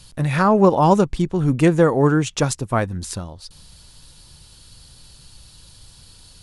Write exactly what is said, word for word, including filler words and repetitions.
And how will all the people who give their orders justify themselves?